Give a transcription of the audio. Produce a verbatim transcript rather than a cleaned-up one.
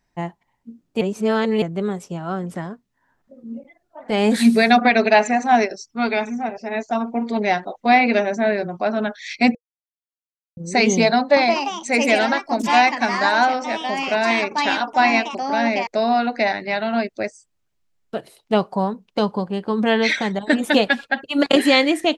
Tiene es demasiado avanzada. Entonces, Ay, bueno, pero gracias a Dios, pero gracias a Dios en esta oportunidad no fue, gracias a Dios no pasó nada. En- Se sí. hicieron de, se Se hicieron hicieron a a compra compra de de candados, y a candados, y a compra de compra de chapa, y a chapa compra y a de compra todo lo que... de todo lo que dañaron hoy, pues. Tocó, tocó que comprar los candados. Y, es que, y me decían, es que